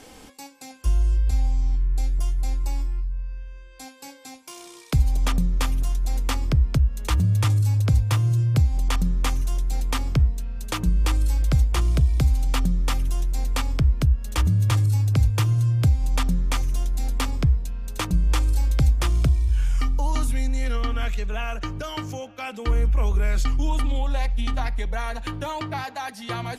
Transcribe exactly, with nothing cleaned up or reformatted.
Tão focado em progresso. Os moleque da quebrada tão cada dia mais